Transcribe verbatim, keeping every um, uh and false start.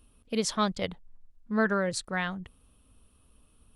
It is haunted, murderous ground.